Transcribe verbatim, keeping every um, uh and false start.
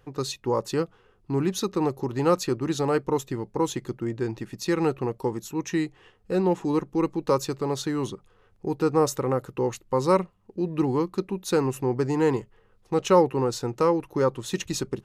ситуация, но липсата на координация дори за най-прости въпроси, като идентифицирането на ковид случаи, е нов удар по репутацията на Съюза. От една страна като общ пазар, от друга като ценностно обединение. В началото на есента, от която всички се